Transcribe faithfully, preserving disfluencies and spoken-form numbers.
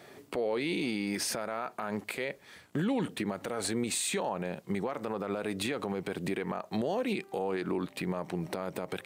Poi sarà anche l'ultima trasmissione, mi guardano dalla regia come per dire ma muori o è l'ultima puntata? Perché